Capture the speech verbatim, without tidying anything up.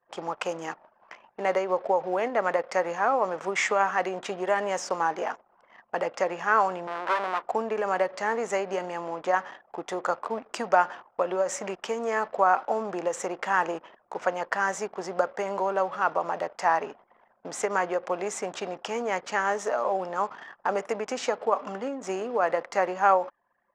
mwa Kenya. Inadaiwa kuwa huenda madaktari hao wamevushwa hadi nchi jirani ya Somalia. Madaktari hao ni miongoni mwa kundi la madaktari zaidi ya mia moja kutoka Cuba waliowasili Kenya kwa ombi la serikali kufanya kazi kuziba pengo la uhaba wa madaktari. Msemaji wa polisi nchini Kenya, Charles Ouno, amethibitisha kuwa mlinzi wa daktari hao